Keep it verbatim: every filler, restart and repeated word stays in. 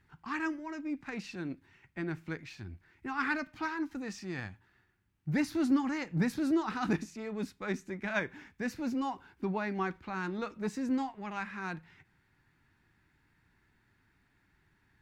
I don't want to be patient in affliction. You know, I had a plan for this year. This was not it. This was not how this year was supposed to go. This was not the way my plan looked. This is not what I had